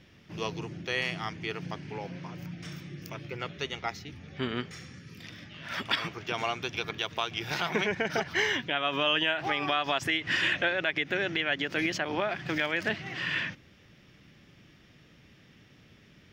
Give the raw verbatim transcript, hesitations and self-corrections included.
dua grup teh hampir empat puluh empat empat genep teh yang kasih. Heeh. Kerja malam teh juga kerja pagi rame. Enggak apa-apanya meng bae pasti udah gitu dilanjut lagi sarua ke gawe teh.